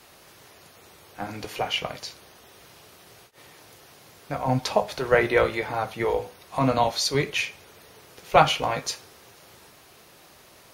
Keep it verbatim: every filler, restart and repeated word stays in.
and the flashlight. Now on top of the radio you have your on and off switch, the flashlight,